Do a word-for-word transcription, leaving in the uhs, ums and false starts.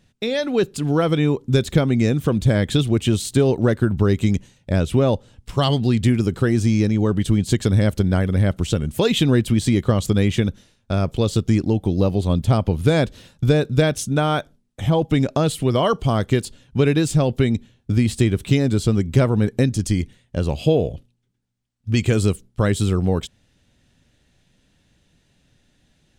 And with revenue that's coming in from taxes, which is still record-breaking as well, probably due to the crazy anywhere between six point five to nine point five percent inflation rates we see across the nation, uh, plus at the local levels on top of that, that that's not helping us with our pockets, but it is helping the state of Kansas and the government entity as a whole because if prices are more expensive.